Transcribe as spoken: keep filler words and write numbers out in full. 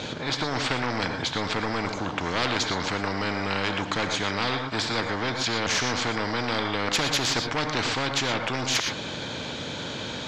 Este un fenomen, este un fenomen cultural, este un fenomen educațional, este, dacă vreți, și un fenomen al ceea ce se poate face atunci